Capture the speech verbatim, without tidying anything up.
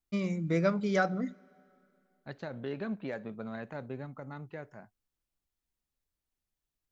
बेगम की याद में। अच्छा, बेगम की याद में बनवाया था। बेगम का नाम क्या था?